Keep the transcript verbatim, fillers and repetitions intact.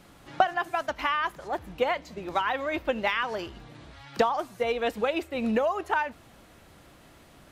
But enough about the past, let's get to the rivalry finale. Dallas Davis wasting no time